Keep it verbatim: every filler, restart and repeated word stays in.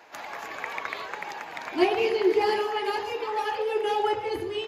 Ladies and gentlemen, I think a lot of you know what this means.